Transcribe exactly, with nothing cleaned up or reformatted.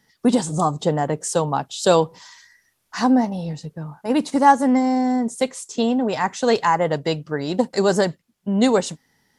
we just love genetics so much. So how many years ago? Maybe two thousand sixteen, we actually added a big breed. It was a newish